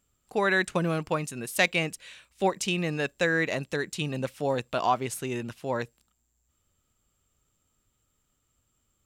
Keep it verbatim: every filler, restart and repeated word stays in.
quarter, twenty-one points in the second, fourteen in the third, and thirteen in the fourth. But obviously in the fourth,